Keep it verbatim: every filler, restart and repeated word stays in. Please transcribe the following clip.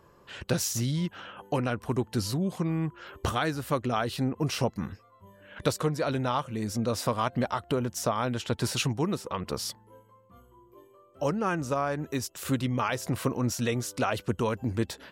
dass Sie Online-Produkte suchen, Preise vergleichen und shoppen. Das können Sie alle nachlesen, das verraten mir aktuelle Zahlen des Statistischen Bundesamtes. Online-Sein ist für die meisten von uns längst gleichbedeutend mit